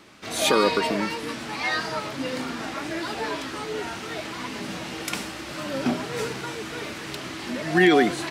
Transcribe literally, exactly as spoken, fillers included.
syrup or something. Really